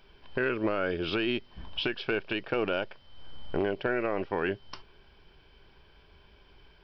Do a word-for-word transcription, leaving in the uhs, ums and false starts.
Here's my Z six fifty Kodak. I'm going to turn it on for you.